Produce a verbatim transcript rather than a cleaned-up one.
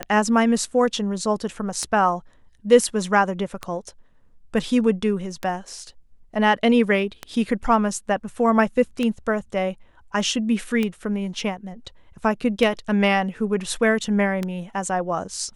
As my misfortune resulted from a spell, this was rather difficult, but he would do his best, and at any rate he could promise that before my fifteenth birthday I should be freed from the enchantment, if I could get a man who would swear to marry me as I was.